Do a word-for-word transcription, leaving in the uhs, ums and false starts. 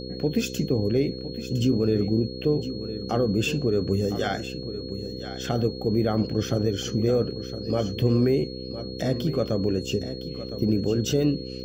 প্রতিষ্ঠিত হলে জীবনের গুরুত্ব আরো বেশি করে বোঝা যায়। সাধক কবি রামপ্রসাদের সুরের মাধ্যমে একই কথা বলেছেন। তিনি বলছেন,